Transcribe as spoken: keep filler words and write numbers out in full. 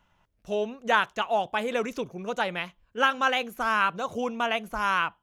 ผมอยากจะออกไปให้เร็วที่สุดคุณเข้าใจไหมรังแมลงสาบนะคุณแมลงสาบ